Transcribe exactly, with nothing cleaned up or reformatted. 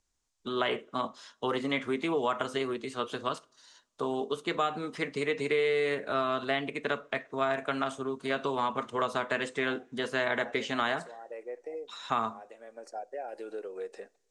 Life originate हुई थी, वो वाटर से ही हुई थी सबसे फर्स्ट। तो उसके बाद में फिर धीरे धीरे लैंड की तरफ एक्वायर करना शुरू किया, तो वहां पर थोड़ा सा टेरेस्ट्रियल जैसा आधे एडेप्टेशन आया। मेमल्स वहां रह गए थे। हाँ। आधे मेमल्स आते आधे उधर हो गए थे।